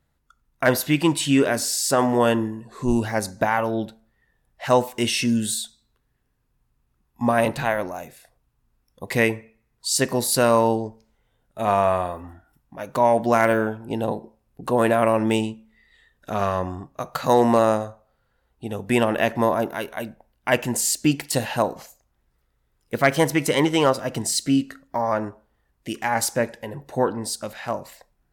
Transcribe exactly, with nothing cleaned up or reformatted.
I'm speaking to you as someone who has battled health issues my entire life. Okay? Sickle cell, um, my gallbladder, you know, going out on me, um, a coma, you know, being on ECMO. I, I, I, I can speak to health. If I can't speak to anything else, I can speak on the aspect and importance of health.